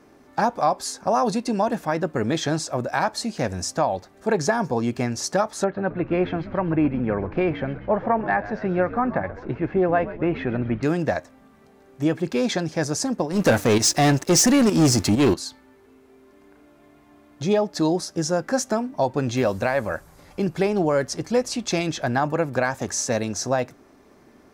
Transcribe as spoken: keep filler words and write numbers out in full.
AppOps allows you to modify the permissions of the apps you have installed. For example, you can stop certain applications from reading your location or from accessing your contacts if you feel like they shouldn't be doing that. The application has a simple interface and is really easy to use. G L Tools is a custom OpenGL driver. In plain words, it lets you change a number of graphics settings like